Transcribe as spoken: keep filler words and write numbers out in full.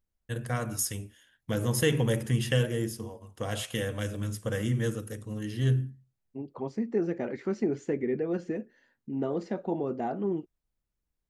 mercado, sim. Mas não sei como é que tu enxerga isso, Romulo. Tu acha que é mais ou menos por aí mesmo a tecnologia? Hum, Com certeza, cara. Tipo assim, o segredo é você não se acomodar num